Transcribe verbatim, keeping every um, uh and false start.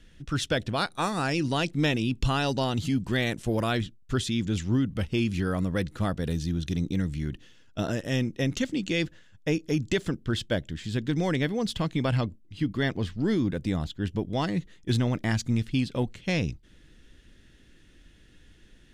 perspective. I, I, like many, piled on Hugh Grant for what I perceived as rude behavior on the red carpet as he was getting interviewed. Uh, and, and Tiffany gave a, a different perspective. She said, good morning. Everyone's talking about how Hugh Grant was rude at the Oscars, but why is no one asking if he's okay?